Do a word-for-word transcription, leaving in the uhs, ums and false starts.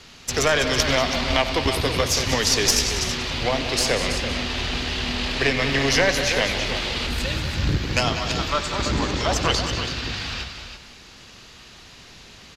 Сказали, нужно на автобус сто двадцать седьмой сесть. one to seven. Блин, он не уезжает случайно? Да, сто двадцать восемь. Давай спросим.